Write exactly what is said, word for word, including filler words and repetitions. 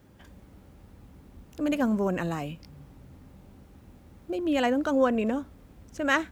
ไม่ได้กังวลอะไรไม่มีอะไรต้องกังวลนี่เนาะใช่ไหม